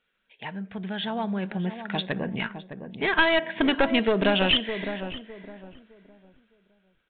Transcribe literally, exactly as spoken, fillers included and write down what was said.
Ja bym podważała moje pomysły każdego dnia. Nie? A jak sobie pewnie wyobrażasz,